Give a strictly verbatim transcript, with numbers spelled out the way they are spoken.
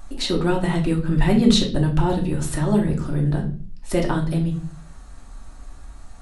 I think she would rather have your companionship than a part of your salary, Clorinda, said Aunt Emmy.